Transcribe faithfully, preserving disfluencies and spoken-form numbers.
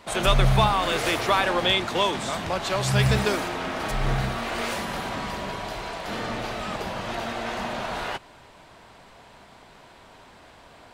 It's another foul as they try to remain close. Not much else they can do.